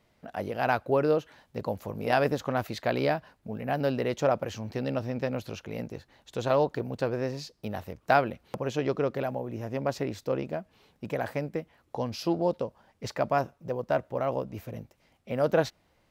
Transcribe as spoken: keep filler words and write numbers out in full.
a llegar a acuerdos de conformidad a veces con la Fiscalía, vulnerando el derecho a la presunción de inocencia de nuestros clientes. Esto es algo que muchas veces es inaceptable. Por eso yo creo que la movilización va a ser histórica y que la gente con su voto es capaz de votar por algo diferente. En otras